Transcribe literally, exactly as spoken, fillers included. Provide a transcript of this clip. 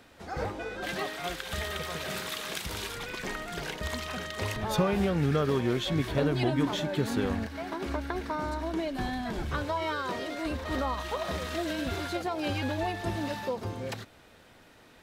서인영 누나도 열심히 캔을 목욕시켰어요. 처음에는 아가야 이거 이쁘다. 어, 세상에 얘 너무 이쁘게 생겼어.